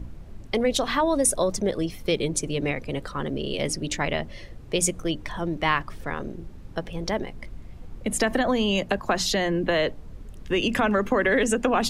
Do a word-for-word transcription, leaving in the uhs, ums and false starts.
And Rachel, how will this ultimately fit into the American economy as we try to basically come back from a pandemic? It's definitely a question that the econ reporters at the Washington